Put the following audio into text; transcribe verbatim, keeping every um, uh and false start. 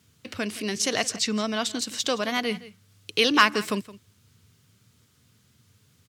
på en finansielt attraktiv måde, men også nødt til at forstå, hvordan er det elmarkedet fungerer.